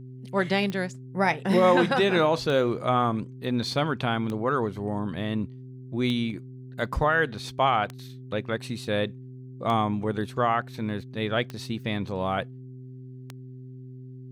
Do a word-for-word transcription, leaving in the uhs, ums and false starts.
Or dangerous. Right. Well, we did it also um, in the summertime when the water was warm, and we acquired the spots, like Lexi said, um, where there's rocks and there's they like the sea fans a lot.